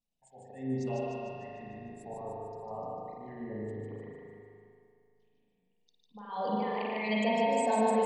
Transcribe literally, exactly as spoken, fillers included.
for things that for uh, community. Wow, yeah, Aaron, it definitely sounds like